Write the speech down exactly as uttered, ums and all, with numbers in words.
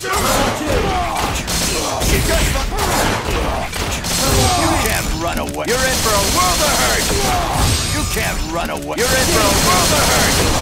can't run away. You're in for a world of hurt. You can't run away. You're in for a world of hurt.